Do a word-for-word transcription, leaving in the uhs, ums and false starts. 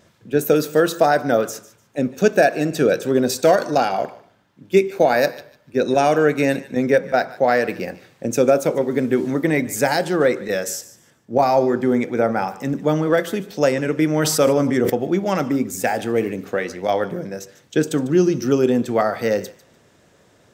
just those first five notes, and put that into it. So we're going to start loud, get quiet, get louder again, and then get back quiet again. And so that's what we're going to do. And we're going to exaggerate this while we're doing it with our mouth. And when we're actually playing, it'll be more subtle and beautiful, but we want to be exaggerated and crazy while we're doing this, just to really drill it into our heads.